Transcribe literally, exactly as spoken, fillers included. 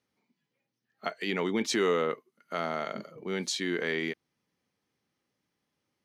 uh, you know, we went to a, uh, we went to a,